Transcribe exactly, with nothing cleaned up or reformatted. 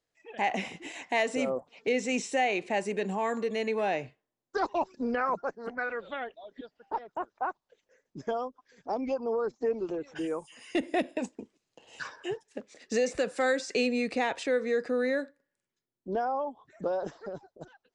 Has he, so, is he safe? Has he been harmed in any way? Oh, no, as a matter of fact. No, just the cancer. No, I'm getting the worst end of this deal. Is this the first emu capture of your career? No, but